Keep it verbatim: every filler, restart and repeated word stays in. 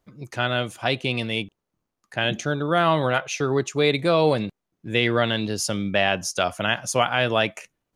kind of hiking and they kind of turned around. We're not sure which way to go. And they run into some bad stuff. And I, so I, I like,